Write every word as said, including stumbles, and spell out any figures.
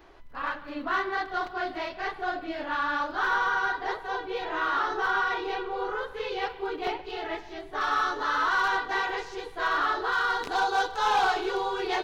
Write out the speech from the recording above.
Как Ивана то хозяйка собирала, да собирала, ему русые кудерки расчесала, да расчесала, золотою